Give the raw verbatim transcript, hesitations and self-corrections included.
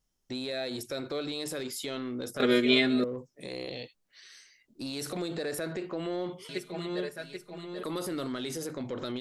día y están todo el día en esa adicción de estar bebiendo. Eh, y es como interesante cómo, es como interesante cómo, cómo se normaliza ese comportamiento